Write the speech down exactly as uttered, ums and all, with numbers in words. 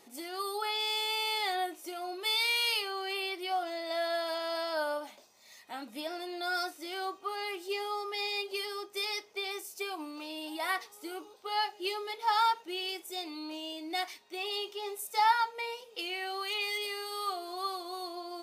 Do it to me with your love. I'm feeling all superhuman. You did this to me. I superhuman heartbeats in me. Nothing can stop me here with you.